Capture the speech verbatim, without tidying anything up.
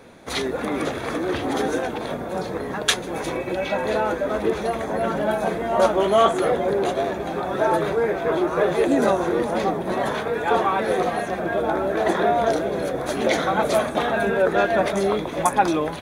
محله